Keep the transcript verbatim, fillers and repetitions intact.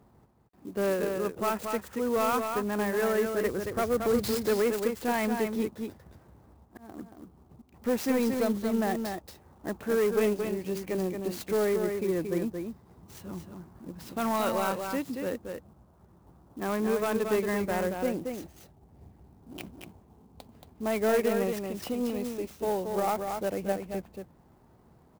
the, the plastic flew off, and then I realized that it was probably just a waste of time to keep um, pursuing something that our prairie winds are just going to destroy repeatedly. So it was fun while it lasted, but now we move on to bigger and badder things. My garden is continuously full of rocks that I have to